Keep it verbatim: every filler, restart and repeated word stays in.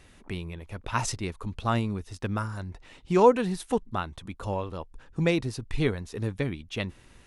Being in a capacity of complying with his demand, he ordered his footman to be called up, who made his appearance in a very gentle